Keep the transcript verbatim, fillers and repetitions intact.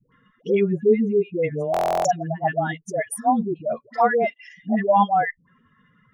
It was a busy week. There was a lot of stuff in the headlines for Home Depot, Target, and Walmart.